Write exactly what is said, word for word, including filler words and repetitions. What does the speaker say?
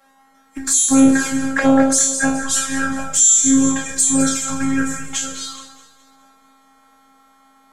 Exploding galaxy atmosphere obscured its most familiar features.